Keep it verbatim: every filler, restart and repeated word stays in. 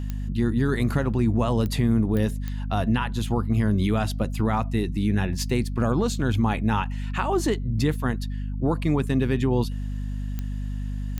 You're you're incredibly well attuned with uh, not just working here in the U S, but throughout the, the United States, but our listeners might not. How is it different working with individuals